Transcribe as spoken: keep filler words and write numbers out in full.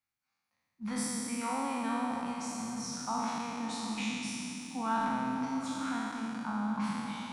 This is the only known instance of paper solutions who have been used for hunting among fish.